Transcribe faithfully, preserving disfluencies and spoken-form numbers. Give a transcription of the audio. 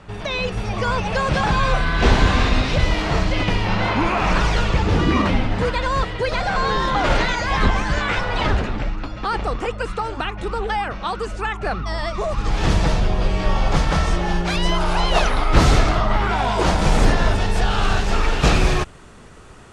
Faith, go, go, go! Cuidado, cuidado! Otto, take the stone back to the lair. I'll distract them. Uh...